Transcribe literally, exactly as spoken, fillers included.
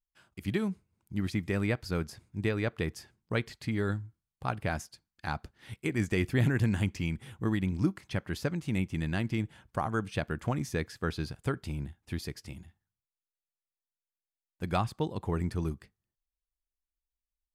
If you do, you receive daily episodes and daily updates right to your podcast app. It is day three hundred nineteen. We're reading Luke chapter seventeen, eighteen, and nineteen, Proverbs chapter twenty-six, verses thirteen through sixteen. The Gospel according to Luke.